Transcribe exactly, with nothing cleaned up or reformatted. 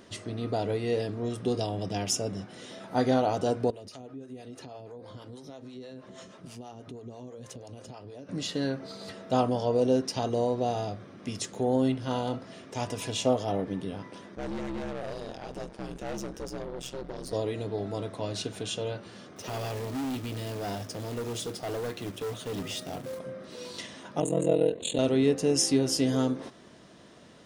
پیشبینی برای امروز دو دهم درصده. اگر عدد بالاتر بیاد یعنی تورم هنوز قویه و دلار احتمالاً تقویت میشه. در مقابل طلا و بیت کوین هم تحت فشار قرار میگیرن. ولی اگر عدد پایین‌تر از انتظار باشه، بازار اینو به عنوان کاهش فشار تورمی میبینه و احتمال رشد طلا و کریپتو رو خیلی بیشتر میکنه. از نظر شرایط سیاسی هم